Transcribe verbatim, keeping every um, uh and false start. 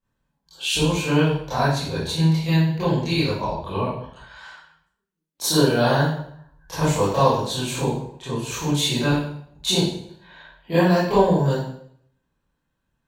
时不时打几个惊天动地的饱嗝，自然他所到的之处就出奇的静。原来动物们